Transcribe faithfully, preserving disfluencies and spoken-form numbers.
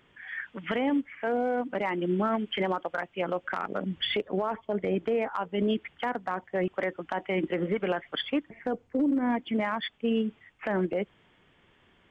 Vrem să reanimăm cinematografia locală și o astfel de idee a venit, chiar dacă e cu rezultate imprevizibile la sfârșit, să pună cineaștii să învețe